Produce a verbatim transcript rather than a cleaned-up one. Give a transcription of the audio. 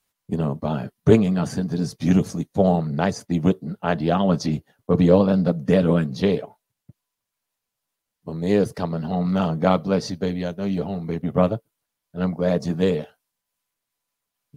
you know, by bringing us into this beautifully formed, nicely written ideology, but we all end up dead or in jail. Mamir's coming home now. God bless you, baby. I know you're home, baby brother, and I'm glad you're there.